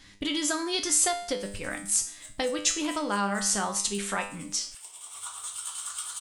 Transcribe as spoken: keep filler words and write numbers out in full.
but it is only a deceptive appearance, by which we have allowed ourselves to be frightened.